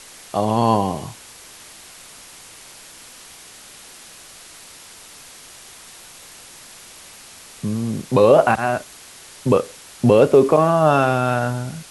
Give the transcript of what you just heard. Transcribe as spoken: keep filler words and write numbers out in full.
Ồ! Ừm, bữa à, bữa bữa tui có, a